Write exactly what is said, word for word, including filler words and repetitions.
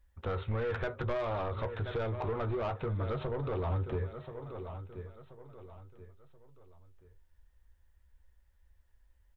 انت اسمه ايه، خدت بقى خبطت فيها الكورونا دي وقعدت من المدرسه برضه ولا عملت ايه؟